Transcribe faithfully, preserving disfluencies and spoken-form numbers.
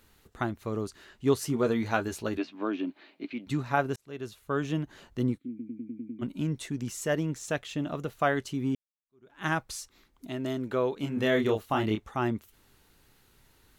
Prime Photos, you'll see whether you have this latest version. If you do have this latest version, then you can go into the settings section of the Fire T V, go to apps, and then go in there. You'll find a Prime